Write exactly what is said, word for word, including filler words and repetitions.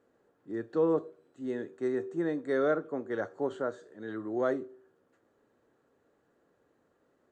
y de todos que tienen que ver con que las cosas en el Uruguay